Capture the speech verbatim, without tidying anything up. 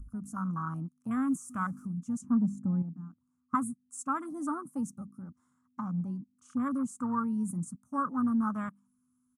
groups online. Aaron Stark, who we just heard a story about, has started his own Facebook group, and they share their stories and support one another.